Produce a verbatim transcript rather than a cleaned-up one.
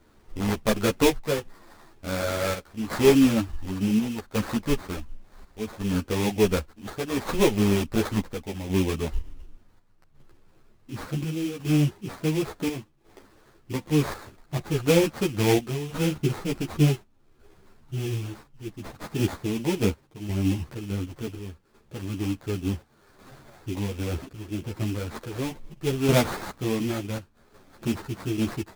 и подготовкой э, к внесению изменений в Конституцию осенью этого года. Исходя из чего вы пришли к такому выводу? Исходя из того, что вопрос обсуждается долго уже, достаточно, с две тысячи тринадцатого года, по-моему, когда в первые итоги года президент Атамбаев сказал первый раз, что надо в Конституцию вносить